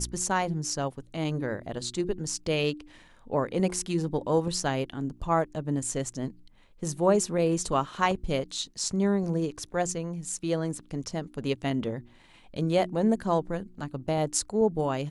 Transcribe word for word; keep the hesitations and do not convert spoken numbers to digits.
beside himself with anger at a stupid mistake or inexcusable oversight on the part of an assistant, his voice raised to a high pitch, sneeringly expressing his feelings of contempt for the offender. And yet when the culprit, like a bad schoolboy,